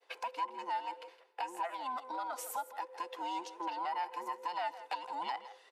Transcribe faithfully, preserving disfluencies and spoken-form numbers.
احتكر بذلك أزعيم منصة التتويج في المراكز الثلاث الأولى